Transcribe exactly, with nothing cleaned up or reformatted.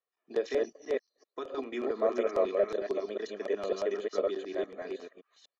De fet, pot conviure amb altres realitats econòmiques que tenen les seves pròpies dinàmiques.